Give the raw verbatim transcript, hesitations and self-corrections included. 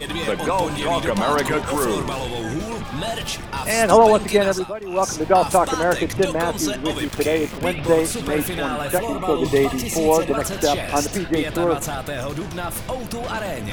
The Golf Talk America crew. And hello once again, everybody. Welcome to Golf Talk America. Tim Matthews with you today. It's Wednesday, May twenty-second, so the day before the next step on the P G A Tour.